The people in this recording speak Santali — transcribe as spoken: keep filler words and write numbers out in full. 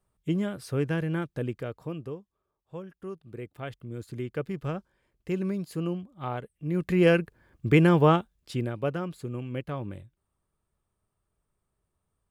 ᱤᱧᱟᱹᱜ ᱥᱚᱭᱫᱟ ᱨᱮᱱᱟᱜ ᱛᱟᱹᱞᱤᱠᱟ ᱠᱷᱚᱱᱫᱚ ᱦᱳᱞ ᱛᱨᱩᱛᱷ ᱵᱨᱮᱠᱯᱷᱟᱥᱴ ᱢᱩᱭᱮᱥᱞᱤ, ᱠᱟᱯᱤᱵᱷᱟ ᱛᱤᱞᱢᱤᱧ ᱥᱩᱱᱩᱢ ᱟᱨ ᱱᱤᱣᱴᱨᱤᱚᱨᱜ ᱵᱮᱱᱟᱣᱟᱜ ᱪᱤᱱᱟᱵᱟᱫᱟᱢ ᱥᱩᱱᱩᱢ ᱢᱮᱴᱟᱣ ᱢᱮ ᱾